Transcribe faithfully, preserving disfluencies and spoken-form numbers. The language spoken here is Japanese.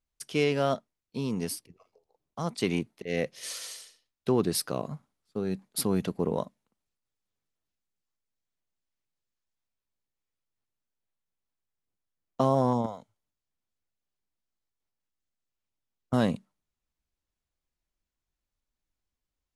系がいいんですけど、アーチェリーってどうですか？そういう、そういうところは。ああ、はい。